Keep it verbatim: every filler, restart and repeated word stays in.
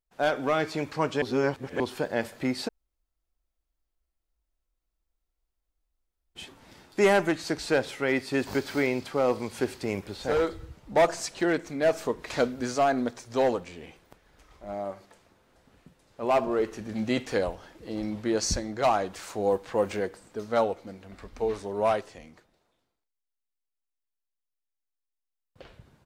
uh, writing projects for F P Search. The average success rate is between twelve and fifteen percent. So, Box Security Network had design methodology uh, elaborated in detail in B S N Guide for project development and proposal writing.